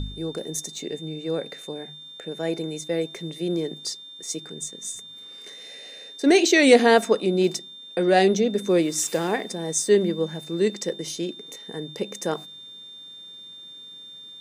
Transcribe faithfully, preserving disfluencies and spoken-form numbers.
Yoga Institute of New York for providing these very convenient sequences. So make sure you have what you need around you before you start. I assume you will have looked at the sheet and picked up